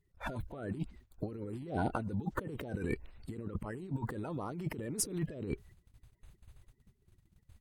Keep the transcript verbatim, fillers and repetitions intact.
அப்பாடி, ஒரு வழியா அந்த புக் கடைக்காரரு என்னோட பழைய புக் எல்லாம் வாங்கிக்கிறேன்னு சொல்லிட்டாரு.